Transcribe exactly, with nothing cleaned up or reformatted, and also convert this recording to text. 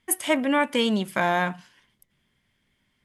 ناس تحب نوع تاني. ف